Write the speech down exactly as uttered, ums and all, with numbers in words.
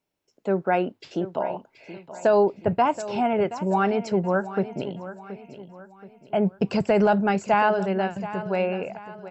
the right people. So the best candidates wanted to work with me. And because they loved my style, or they loved the way